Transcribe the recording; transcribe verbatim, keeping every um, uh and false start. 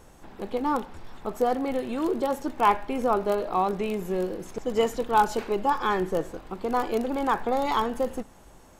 ఓకేనా. ఒకసారి మీరు you just practice all the all these so just cross check with the answers. ఓకేనా. ఎందుకు నేను అక్కడే ఆన్సర్స్